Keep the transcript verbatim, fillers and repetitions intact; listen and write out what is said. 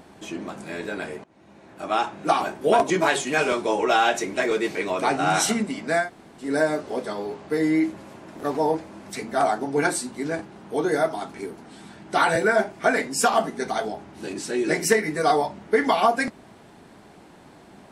選民咧真係係嘛？嗱，我民主派選一兩個好啦，剩低嗰啲俾我哋啦。二千年咧，至咧我就俾嗰個程介南個抹黑事件咧，我都有一萬票。但係咧喺零三年就大鑊，零四零四年就大鑊，俾馬丁